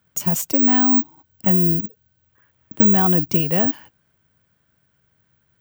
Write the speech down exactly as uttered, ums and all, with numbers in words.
test it now and the amount of data